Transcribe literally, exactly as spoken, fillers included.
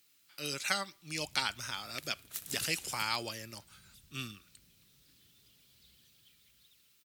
เออถ้ามีโอกาสมาหาแล้วแบบอยากให้คว้าไว้เนาะอืม